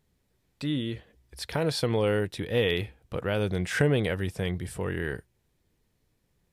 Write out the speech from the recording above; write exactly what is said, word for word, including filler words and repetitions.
D, it's kind of similar to A, but rather than trimming everything before you're